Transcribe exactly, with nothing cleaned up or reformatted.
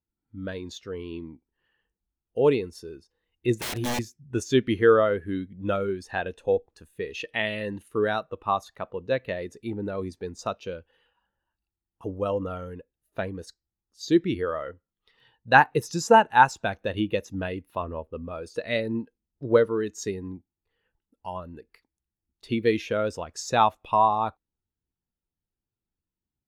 mainstream audiences, is that he's the superhero who knows how to talk to fish. And throughout the past couple of decades, even though he's been such a a well-known, famous superhero, that it's just that aspect that he gets made fun of the most. And whether it's in on T V shows like South Park,